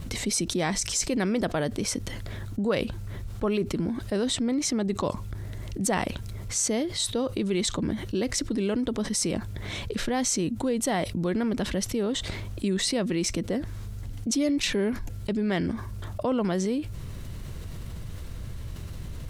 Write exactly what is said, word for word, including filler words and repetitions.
τη φυσική άσκηση και να μην τα παρατήσετε. Γκουέι, πολύτιμο, εδώ σημαίνει σημαντικό. Τζάι, σε, στο ή βρίσκομαι, λέξη που δηλώνει τοποθεσία. Η φράση γκουέι τζάι μπορεί να μεταφραστεί ως η ουσία βρίσκεται. Jian shi, επιμένω. Όλο μαζί.